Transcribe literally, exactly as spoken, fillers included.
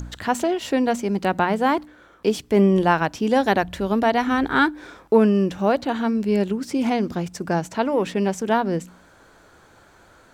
Kassel. Schön, dass ihr mit dabei seid. Ich bin Lara Thiele, Redakteurin bei der H N A und heute haben wir Lucy Hellenbrecht zu Gast. Hallo, schön, dass du da bist.